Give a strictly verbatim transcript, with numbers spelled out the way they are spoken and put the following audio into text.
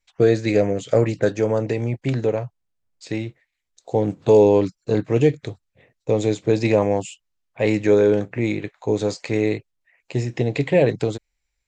Pues digamos, ahorita yo mandé mi píldora, ¿sí? Con todo el el proyecto. Entonces, pues digamos, ahí yo debo incluir cosas que, que se tienen que crear. Entonces,